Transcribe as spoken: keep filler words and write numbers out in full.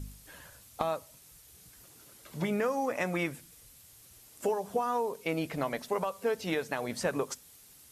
Uh, we know, and we've, for a while in economics, for about thirty years now, we've said, look,